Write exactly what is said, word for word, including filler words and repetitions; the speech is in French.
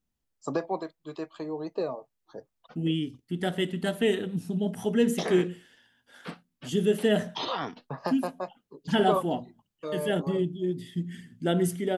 Ça dépend de, de tes priorités, hein, après. Oui, tout à fait, tout à fait. Mon problème, c'est que je veux faire tout Je à sais la pas, fois. oui. Je veux Euh, faire ouais. du- du- du- de la musculation